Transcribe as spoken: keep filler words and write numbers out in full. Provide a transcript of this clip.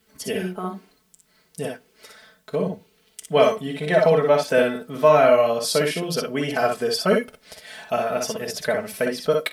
to yeah. people. Yeah, cool. Well, you can get hold of us then via our socials at We Have This Hope. Uh, that's on Instagram and Facebook.